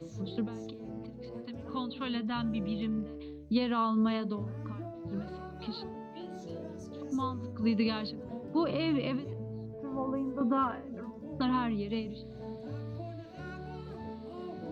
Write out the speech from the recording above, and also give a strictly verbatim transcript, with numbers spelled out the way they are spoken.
olmuştur. Belki elektrik sistemi kontrol eden bir birimde yer almaya doğru kaydırması kişi. Çok mantıklıydı gerçekten. Bu ev, evet, olayında da robotlar her yere erişiyor.